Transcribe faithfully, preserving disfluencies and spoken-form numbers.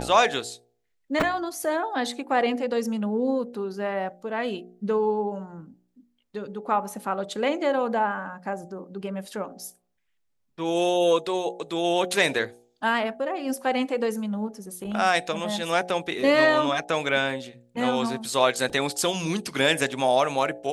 episódios? Não, não são. Acho que quarenta e dois minutos, é por aí. Do, do, do qual você fala, Outlander ou da casa do, do Game of Thrones? Do, do, do Outlander. Ah, é por aí, uns quarenta e dois minutos, assim. Ah, então não, é. não, é, tão, não, não é tão grande não, os episódios, né? Tem uns que são muito grandes, é de uma hora, uma hora e pouco.